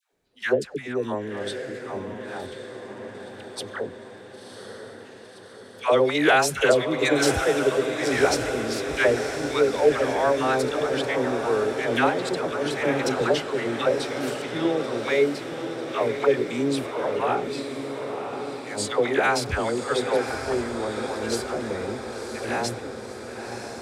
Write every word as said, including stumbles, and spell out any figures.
Yet to be among those who come after. Let's pray. Father, we ask that as we begin this study of Ecclesiastes, that you would open our minds to understand your word, and not just to understand it intellectually, but to feel the weight of what it means for our lives. And so we ask now, we ourselves before you on this Sunday, and ask